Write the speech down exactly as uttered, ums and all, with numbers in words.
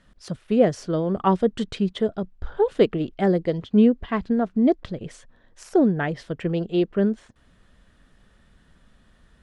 Sophia Sloane offered to teach her a perfectly elegant new pattern of knit lace, so nice for trimming aprons.